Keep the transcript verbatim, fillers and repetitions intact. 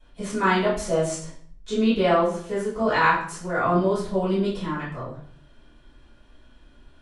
his mind obsessed. Jimmie Dale's physical acts were almost wholly mechanical.